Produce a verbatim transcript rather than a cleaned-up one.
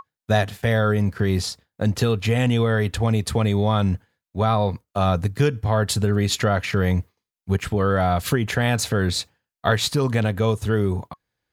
that fare increase until January twenty twenty-one, while uh, the good parts of the restructuring, which were uh, free transfers, are still going to go through.